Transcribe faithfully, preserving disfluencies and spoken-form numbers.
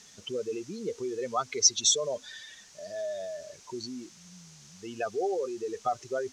natura delle vigne, poi vedremo anche se ci sono eh, così dei lavori, delle particolari